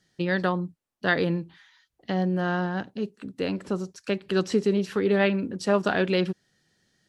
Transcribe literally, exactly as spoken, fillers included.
meer dan daarin. En uh, ik denk dat het... Kijk, dat ziet er niet voor iedereen hetzelfde uitleven.